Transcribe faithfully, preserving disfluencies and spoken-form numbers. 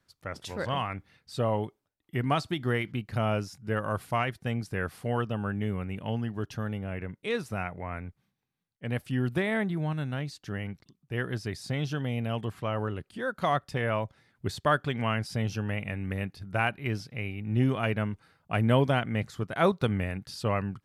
festivals True. on. So it must be great because there are five things there. Four of them are new, and the only returning item is that one. And if you're there and you want a nice drink, there is a Saint-Germain elderflower liqueur cocktail with sparkling wine, Saint-Germain, and mint. That is a new item. I know that mix without the mint, so I'm